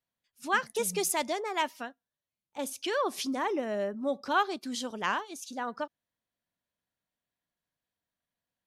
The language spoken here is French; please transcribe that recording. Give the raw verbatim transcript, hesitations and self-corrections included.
voir qu'est-ce que ça donne à la fin. Est-ce qu'au final, euh, mon corps est toujours là? Est-ce qu'il a encore